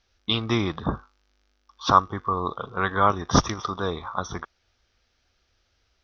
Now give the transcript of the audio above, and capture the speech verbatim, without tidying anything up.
Indeed, some people regard it still today as the